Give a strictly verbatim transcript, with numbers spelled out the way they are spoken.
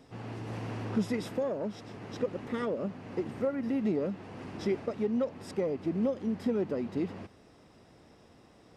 Because it's fast, it's got the power, it's very linear, so you, but you're not scared, you're not intimidated.